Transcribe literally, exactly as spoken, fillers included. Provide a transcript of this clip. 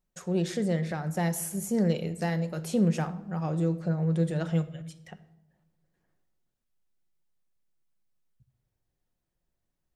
处理事件上，在私信里，在那个 team 上，然后就可能我就觉得很有问题。他